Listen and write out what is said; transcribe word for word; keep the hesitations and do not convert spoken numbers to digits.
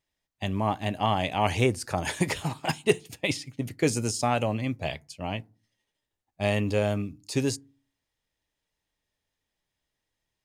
and my and I, our heads kind of collided basically because of the side-on impact, right? And um, to this